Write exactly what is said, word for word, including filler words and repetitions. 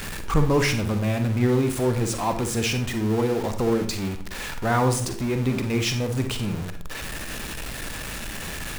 promotion of a man merely for his opposition to royal authority roused the indignation of the king.